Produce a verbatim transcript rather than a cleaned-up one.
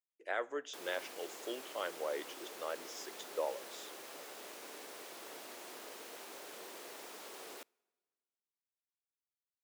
The average national full-time wage is ninety-six dollars.